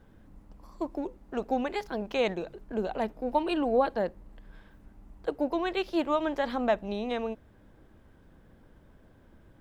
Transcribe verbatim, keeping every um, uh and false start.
คือกูหรือกูไม่ได้สังเกตหรือหรืออะไรกูก็ไม่รู้อะแต่แต่กูก็ไม่ได้คิดว่ามันจะทำแบบนี้ไงมึง